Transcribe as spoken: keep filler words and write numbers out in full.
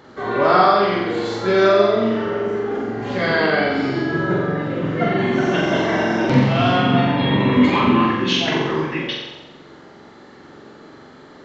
While you still can. uh,